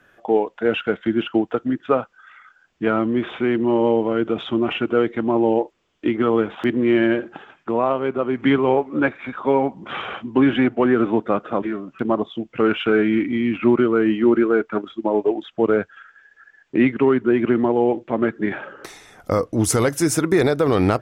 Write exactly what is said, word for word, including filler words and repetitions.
oko teška je fizička utakmica. Ja mislim ovaj, da su naše devojke malo igrale svidnije glave da bi bilo nekako bliži i bolji rezultat, ali se malo su previše i, i žurile i jurile, trebali su malo da uspore igru i da igraju malo pametnije. U selekciji Srbije nedavno